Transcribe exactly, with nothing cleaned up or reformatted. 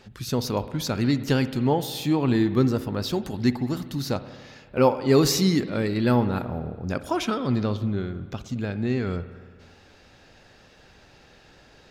vous puissiez en savoir plus, arriver directement sur les bonnes informations pour découvrir tout ça. Alors, il y a aussi, euh, et là on, a, on, on est approche, hein, on est dans une partie de l'année... Euh,